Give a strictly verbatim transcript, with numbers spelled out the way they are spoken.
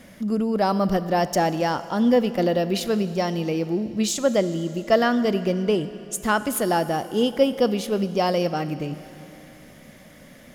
ಗುರು ರಾಮಭದ್ರಾಚಾರ್ಯ ಅಂಗವಿಕಲರ ವಿಶ್ವವಿದ್ಯಾನಿಲಯವು ವಿಶ್ವದಲ್ಲಿ ವಿಕಲಾಂಗರಿಗೆಂದೇ ಸ್ಥಾಪಿಸಲಾದ ಏಕೈಕ ವಿಶ್ವವಿದ್ಯಾಲಯವಾಗಿದೆ.